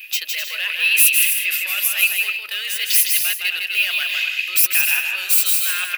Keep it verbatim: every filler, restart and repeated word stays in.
Tia Débora Reis reforça a importância de se debater o tema e buscar avanços na